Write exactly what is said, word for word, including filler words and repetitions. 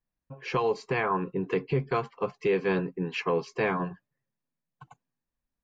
Charlestown in the kick-off of the event in Charlestown.